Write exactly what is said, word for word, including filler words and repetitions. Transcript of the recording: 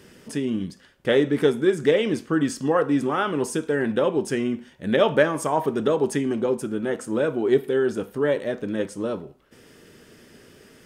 teams. Okay, because this game is pretty smart. These linemen will sit there and double team, and they'll bounce off of the double team and go to the next level if there is a threat at the next level.